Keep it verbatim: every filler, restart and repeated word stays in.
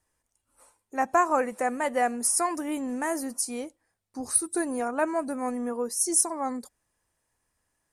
La parole est à Madame Sandrine Mazetier, pour soutenir l'amendement numéro six cent vingt-trois.